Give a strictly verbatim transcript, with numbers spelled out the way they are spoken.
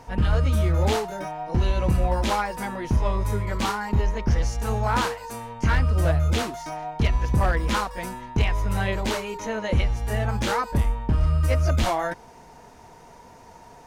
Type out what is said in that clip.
Another year older, a little more wise, memories flow through your mind as they crystallize. Time to let loose, get this party hopping, dance the night away till the hits that I'm dropping. It's a part